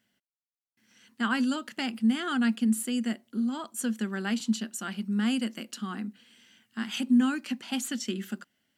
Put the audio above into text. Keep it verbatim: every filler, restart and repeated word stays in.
Now, I look back now and I can see that lots of the relationships I had made at that time uh, had no capacity for